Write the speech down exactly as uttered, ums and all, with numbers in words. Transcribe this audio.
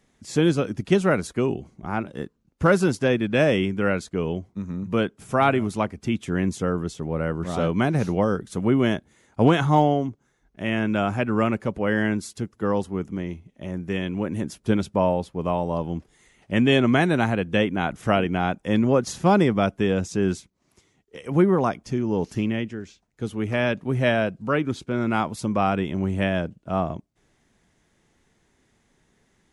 as soon as I, the kids were out of school, I, it, President's Day today, they're out of school, mm-hmm. but Friday was like a teacher in service or whatever. Right. So Amanda had to work. So we went. I went home and uh, had to run a couple errands. Took the girls with me, and then went and hit some tennis balls with all of them. And then Amanda and I had a date night Friday night. And what's funny about this is we were like two little teenagers because we had we had Braden was spending the night with somebody, and we had. Uh,